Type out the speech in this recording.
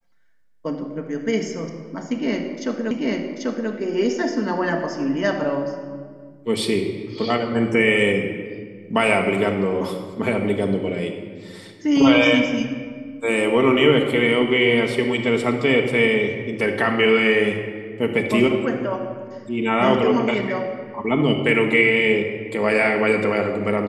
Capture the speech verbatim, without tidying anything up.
con tu propio peso. Así que yo creo que, yo creo que esa es una buena posibilidad para vos. Pues sí, probablemente vaya aplicando, vaya aplicando por ahí. Sí, sí, Pues, sí. eh, bueno, Nieves, creo que ha sido muy interesante este intercambio de Por perspectivas. supuesto. Y nada, Nos otro estamos día viendo. hablando. Espero que, que vaya, vaya, te vaya recuperando.